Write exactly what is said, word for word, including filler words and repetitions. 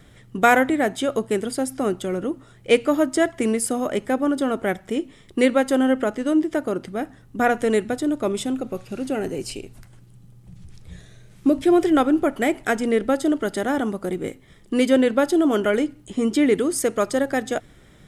बारटी राज्य और केन्द्रशासित अंचल एक हजार तीन शह एकावन जन प्रार्थी निर्वाचन में प्रतिद्वंदिता करुवा भारतीय निर्वाचन कमिशन पक्षर जणाଯାଇଛି। मुख्यमंत्री नवीन पट्टनायक आज निर्वाचन प्रचार आरंभ करेंगे। निज निर्वाचन मंडली हिंजिलू से प्रचार कार्य